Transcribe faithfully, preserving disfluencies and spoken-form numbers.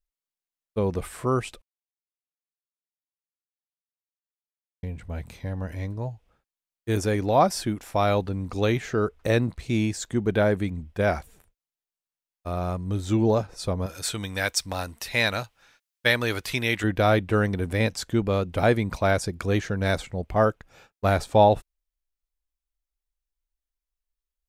So the first, change my camera angle, is a lawsuit filed in Glacier N P Scuba Diving Death, uh, Missoula. So I'm assuming that's Montana. Family of a teenager who died during an advanced scuba diving class at Glacier National Park last fall.